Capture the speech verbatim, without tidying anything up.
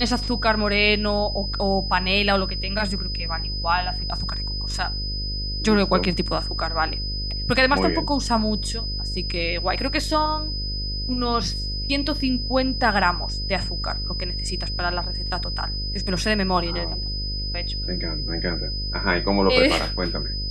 es azúcar moreno o, o panela o lo que tengas, yo creo que vale igual, azúcar de coco. O sea, yo creo que cualquier tipo de azúcar vale. Porque además Muy tampoco bien. usa mucho, así que guay. Creo que son unos ciento cincuenta gramos de azúcar lo que necesitas para la receta total. Dios, me lo sé de memoria ah, ya de tantas veces que lo he hecho. Me encanta, me encanta. Ajá, ¿y cómo lo preparas? Eh... Cuéntame.